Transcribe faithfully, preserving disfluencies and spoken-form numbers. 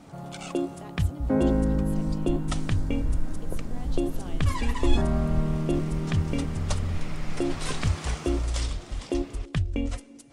That's an important concept here. It's a branch of science.